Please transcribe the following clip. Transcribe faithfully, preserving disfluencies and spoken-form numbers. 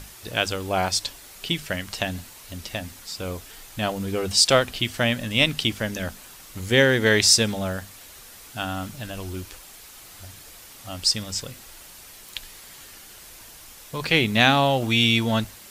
as our last keyframe, ten and ten. So now when we go to the start keyframe and the end keyframe, they're very, very similar, um, and that'll loop um, seamlessly. Okay, now we want